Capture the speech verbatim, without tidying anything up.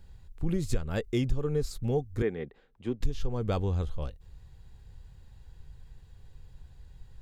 police জানায়, এই ধরনের স্মোক গ্রেনেড যুদ্ধের সময় ব্যবহার হয়